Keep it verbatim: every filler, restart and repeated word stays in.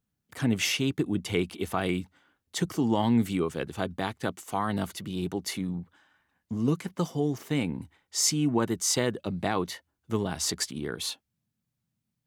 kind of shape it would take if I took the long view of it, if I backed up far enough to be able to look at the whole thing, see what it said about the last sixty years.